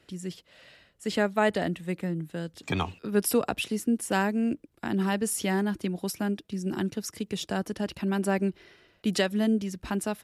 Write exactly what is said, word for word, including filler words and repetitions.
die sich sicher weiterentwickeln wird. Genau. Würdest du abschließend sagen, ein halbes Jahr nachdem Russland diesen Angriffskrieg gestartet hat, kann man sagen, die Javelin, diese Panzer